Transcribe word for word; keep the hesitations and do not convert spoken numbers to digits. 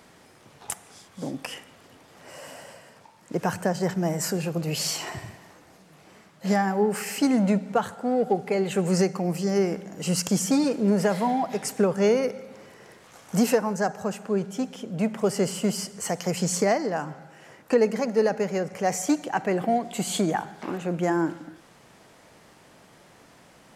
Donc, les partages d'Hermès aujourd'hui. Bien, au fil du parcours auquel je vous ai convié jusqu'ici, nous avons exploré différentes approches poétiques du processus sacrificiel que les Grecs de la période classique appelleront thusia. Je veux bien